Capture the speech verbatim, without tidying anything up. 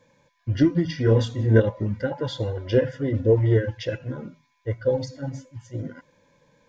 Giudici ospiti della puntata sono Jeffrey Bowyer-Chapman e Constance Zimmer.